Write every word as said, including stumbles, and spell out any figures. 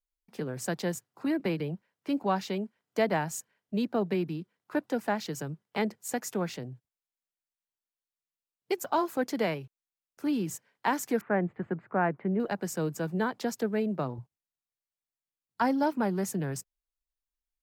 such as queerbaiting, pinkwashing, deadass, Nepo baby, crypto-fascism, and sextortion. It's all for today. Please, ask your friends to subscribe to new episodes of Not Just a Rainbow. I love my listeners,